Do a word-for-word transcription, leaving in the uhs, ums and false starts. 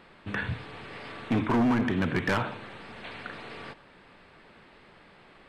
improvement in a beta